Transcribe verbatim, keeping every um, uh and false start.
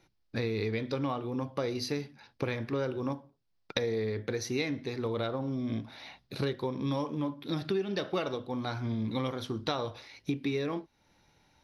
eh, eventos, no, algunos países, por ejemplo, de algunos eh, presidentes lograron, recon- no, no, no estuvieron de acuerdo con las, con los resultados y pidieron